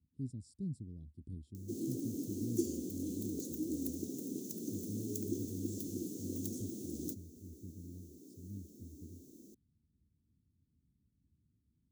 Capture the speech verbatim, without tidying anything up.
His ostensible occupation was seeking